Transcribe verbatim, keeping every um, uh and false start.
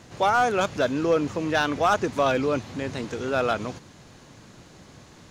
quá hấp dẫn luôn, không gian quá tuyệt vời luôn, nên thành thử ra là nó